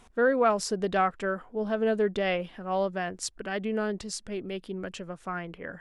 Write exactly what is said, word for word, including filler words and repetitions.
"Very well," said the doctor. "We'll have another day, at all events, but I do not anticipate making much of a find here."